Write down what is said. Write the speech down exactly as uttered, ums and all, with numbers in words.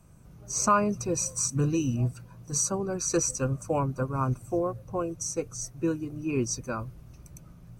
Scientists believe the Solar System formed around four point six billion years ago.